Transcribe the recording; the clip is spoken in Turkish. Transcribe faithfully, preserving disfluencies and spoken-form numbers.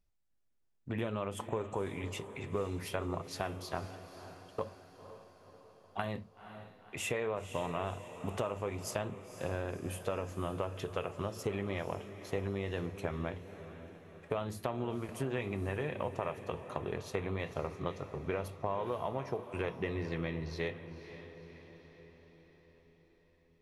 Biliyorsun orası koy koy ilçe bölmüşler ma- semt semt. So- Aynı şey var sonra bu tarafa gitsen e, üst tarafına Datça tarafına Selimiye var. Selimiye de mükemmel. Şu an İstanbul'un bütün zenginleri o tarafta kalıyor. Selimiye tarafında takılıyor. Biraz pahalı ama çok güzel denizli menizli.